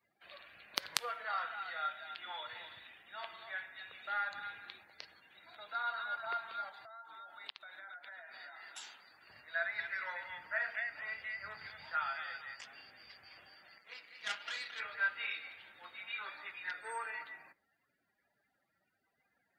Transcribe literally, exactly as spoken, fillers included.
Tua grazia, Signore, i nostri antichi padri dissodarono passo a passo questa cara terra e la resero verde e ospitale. Essi appresero da te, o di Dio seminatore,